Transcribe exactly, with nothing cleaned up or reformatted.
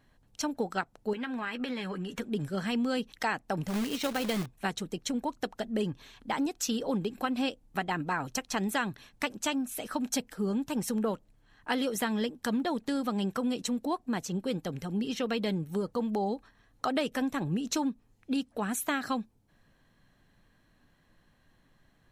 Trong cuộc gặp cuối năm ngoái bên lề hội nghị thượng đỉnh G hai mươi, cả Tổng thống Mỹ Joe Biden và Chủ tịch Trung Quốc Tập Cận Bình đã nhất trí ổn định quan hệ và đảm bảo chắc chắn rằng cạnh tranh sẽ không chệch hướng thành xung đột. À, liệu rằng lệnh cấm đầu tư vào ngành công nghệ Trung Quốc mà chính quyền Tổng thống Mỹ Joe Biden vừa công bố có đẩy căng thẳng Mỹ-Trung đi quá xa không?